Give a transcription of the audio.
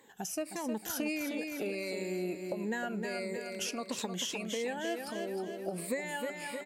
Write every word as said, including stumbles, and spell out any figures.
הספר מתחיל אומנם בשנות החמישים בערך, הוא עובר